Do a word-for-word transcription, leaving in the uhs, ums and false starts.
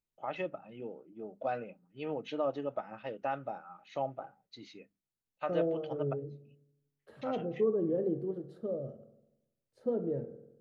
滑雪板有有关联吗？因为我知道这个板还有单板啊、双板啊这些，它在不同的板呃，型差不多的原理都是侧侧面